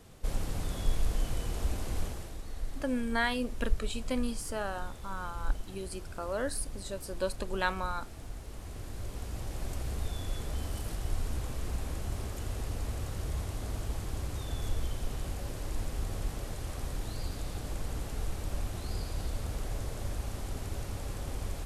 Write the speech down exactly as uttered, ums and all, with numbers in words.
Най-предпочитани са uh, Use It Colors, защото са доста голяма